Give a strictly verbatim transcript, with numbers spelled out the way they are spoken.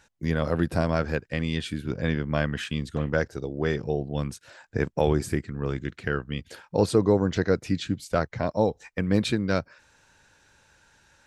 you know, every time I've had any issues with any of my machines, going back to the way old ones, they've always taken really good care of me. Also, go over and check out teach hoops dot com. Oh, and mention uh,